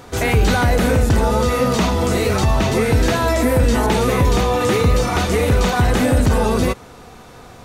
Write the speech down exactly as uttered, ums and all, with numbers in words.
Hey, life is golden.